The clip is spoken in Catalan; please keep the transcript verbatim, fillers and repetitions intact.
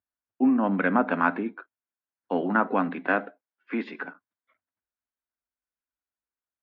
un nombre matemàtic o una quantitat física.